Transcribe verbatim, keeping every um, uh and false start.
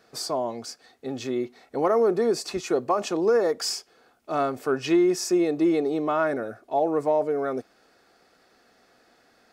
songs in G. And what I'm going to do is teach you a bunch of licks um, for G, C, and D, and E minor, all revolving around the